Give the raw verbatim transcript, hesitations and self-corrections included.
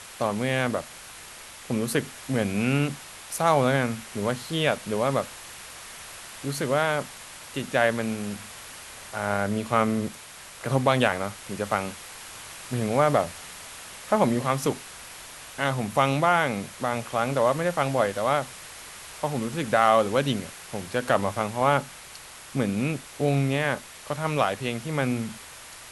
ต่อเมื่อแบบผมรู้สึกเหมือนเศร้าแล้วกันหรือว่าเครียดหรือว่าแบบรู้สึกว่าจิตใจมันอ่ามีความกระทบบางอย่างเนาะถึงจะฟังหมายถึงว่าแบบถ้าผมมีความสุขอ่าผมฟังบ้างบางครั้งแต่ว่าไม่ได้ฟังบ่อยแต่ว่าพอผมรู้สึกดาวน์หรือว่าดิ่งอ่ะผมจะกลับมาฟังเพราะว่าเหมือนวงเนี้ยเขาทำหลายเพลงที่มัน